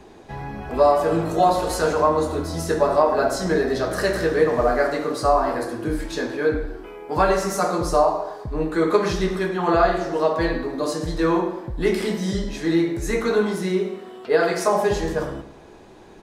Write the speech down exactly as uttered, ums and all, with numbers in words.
On va faire une croix sur Sergio Ramos Totti, c'est pas grave, la team elle est déjà très très belle, on va la garder comme ça, il reste deux FUT Champions. On va laisser ça comme ça. Donc euh, comme je l'ai prévenu en live, je vous le rappelle, donc dans cette vidéo, les crédits, je vais les économiser et avec ça en fait je vais faire